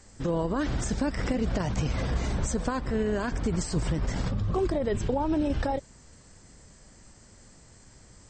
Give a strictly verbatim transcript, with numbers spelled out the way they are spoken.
Dova să facă caritate, să facă acte de suflet. Cum credeți, oamenii care